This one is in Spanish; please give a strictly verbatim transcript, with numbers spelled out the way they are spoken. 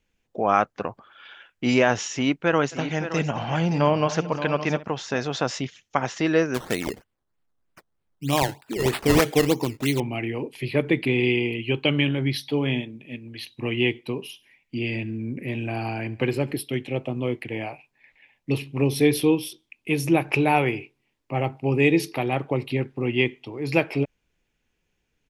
cuatro. Y así, pero esta gente no, ay, no, no sé por qué no tiene procesos así fáciles de seguir. No, estoy de acuerdo contigo, Mario. Fíjate que yo también lo he visto en, en mis proyectos y en, en la empresa que estoy tratando de crear. Los procesos es la clave para poder escalar cualquier proyecto. Es la clave